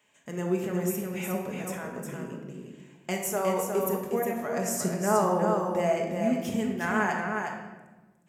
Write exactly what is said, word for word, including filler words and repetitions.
And then we can receive help in time of need. And so, and so it's important for us to know that you cannot